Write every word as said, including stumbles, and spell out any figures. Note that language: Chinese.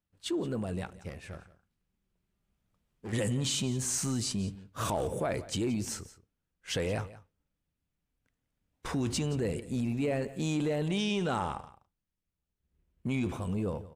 就那么两件事儿。人心私心好坏结于此，谁呀、啊？普京的伊莲伊莲丽娜女朋友